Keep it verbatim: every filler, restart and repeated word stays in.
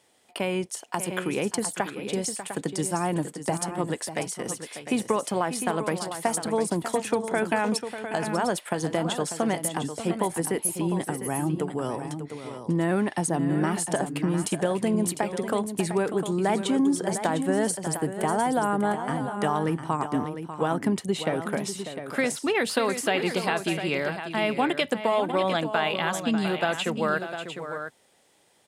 decades as a creative strategist for the design of better public spaces. He's brought to life celebrated festivals and cultural programs, as well as presidential summits and papal visits seen around the world. Known as a master of community building and spectacle, he's worked with legends as diverse as the Dalai Lama and Dolly Parton. Welcome to the show, Chris. Chris, we are so excited to have you here. I want to get the ball rolling by asking you about your work.